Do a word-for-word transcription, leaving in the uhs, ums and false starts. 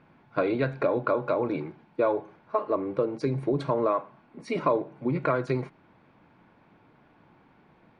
喺一九九九年由克林頓政府創立之後，每一屆政府